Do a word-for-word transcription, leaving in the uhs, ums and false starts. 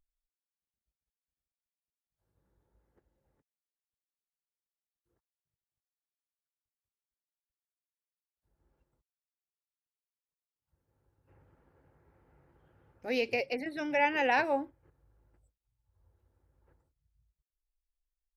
Oye, que ese es un gran halago.